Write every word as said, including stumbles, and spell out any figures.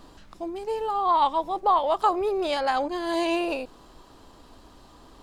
เขาไม่ได้หลอกเขาก็บอกว่าเขามีเมียแล้วไง